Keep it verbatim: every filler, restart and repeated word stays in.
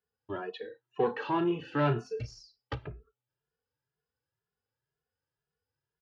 writer. For Connie Francis.